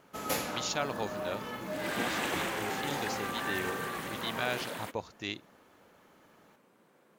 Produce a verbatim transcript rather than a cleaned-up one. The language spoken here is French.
Michal Rovner construit au fil de ses vidéos une image à portée